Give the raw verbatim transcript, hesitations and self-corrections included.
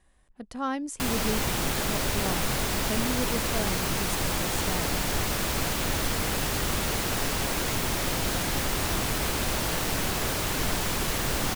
At times he would leave them to talk beyond, then he would return and listen to their staring.